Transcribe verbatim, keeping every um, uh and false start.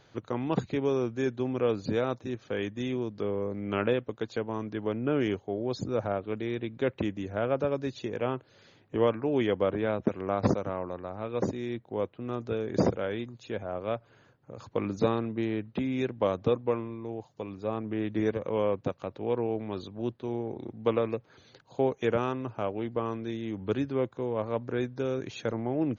لکه مخکې به د دې دومره زیاتې فایدې او د نړۍ په کچه باندې به نه وي، خو اوس د هغه ډېرې ګټې دي. هغه دغه دی چې ایران یوه لویه بریا تر لاسه راوړله. هغسې قوتونه د اسرائیل چې هغه خپل ځان به ډېر بادر بللو، خپل ځان به ډېر طاقتور او مضبوط بلل، خو ایران هغوی باندې برید وکړ. هغه برید شرمونکی